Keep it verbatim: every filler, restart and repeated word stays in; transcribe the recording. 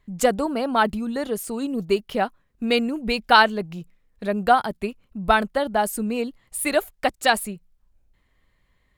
ਜਦੋਂ ਮੈਂ ਮਾਡਿਊਲਰ ਰਸੋਈ ਨੂੰ ਦੇਖਿਆ, ਮੈਨੂੰ ਬੇਕਾਰ ਲੱਗੀ। ਰੰਗਾਂ ਅਤੇ ਬਣਤਰ ਦਾ ਸੁਮੇਲ ਸਿਰਫ਼ ਕੱਚਾ ਸੀ।